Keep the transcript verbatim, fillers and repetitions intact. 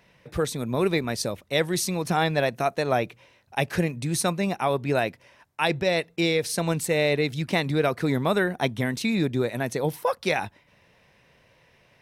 I personally would motivate myself. Every single time that I thought that like I couldn't do something, I would be like, I bet if someone said, if you can't do it, I'll kill your mother, I guarantee you you'll do it. And I'd say, oh, fuck yeah.